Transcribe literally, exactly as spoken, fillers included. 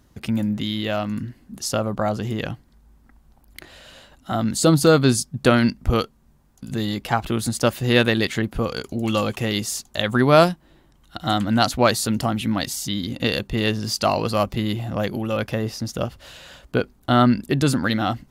looking in the, um, the server browser here. Um, some servers don't put the capitals and stuff here. They literally put it all lowercase everywhere. Um, and that's why sometimes you might see it appears as Star Wars R P, like all lowercase and stuff. But um, it doesn't really matter.